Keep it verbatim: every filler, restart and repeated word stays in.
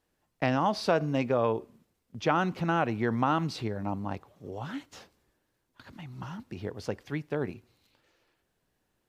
And all of a sudden they go, John Canada, your mom's here. And I'm like, what? How could my mom be here? It was like three thirty.